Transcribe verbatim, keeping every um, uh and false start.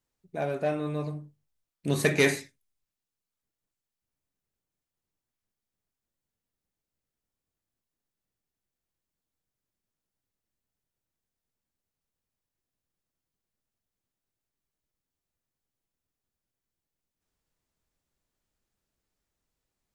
La verdad no, no, no sé qué es.